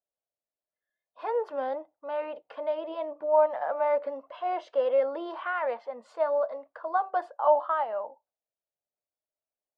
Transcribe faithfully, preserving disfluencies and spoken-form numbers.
Hinzman married Canadian-born American pair skater Lee Harris and settled in Columbus, Ohio.